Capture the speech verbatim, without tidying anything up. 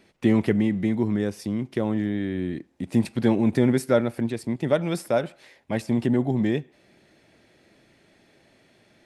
Tem um que é bem, bem gourmet assim, que é onde. E tem, tipo, tem um, tem um universitário na frente assim, tem vários universitários, mas tem um que é meio gourmet.